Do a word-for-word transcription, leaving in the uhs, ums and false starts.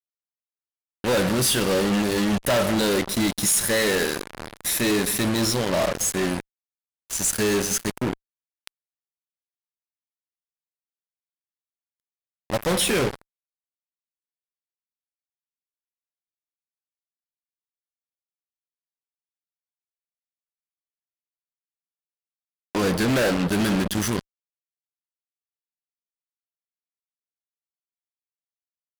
Ouais, bien sûr, une, une table qui, qui serait euh, fait, fait maison là, c'est, ce serait, ce serait cool. La peinture, ouais, de même, de même, mais toujours.